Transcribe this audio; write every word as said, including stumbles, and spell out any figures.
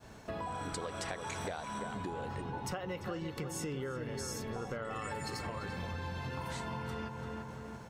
until like tech got good. Technically, you can see Uranus with a bare eye, which is hard.